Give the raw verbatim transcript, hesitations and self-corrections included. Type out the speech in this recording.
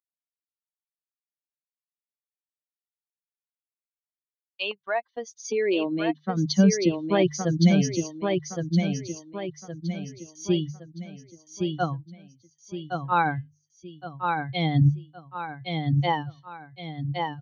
A breakfast cereal a made from toasty flakes of maize, flakes of maize, flakes of maize. C C O C O R R N R N F N F